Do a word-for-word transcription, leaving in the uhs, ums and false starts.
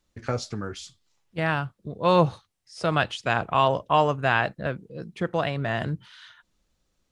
customers. Yeah. Oh, so much that all, all of that. Uh, triple amen.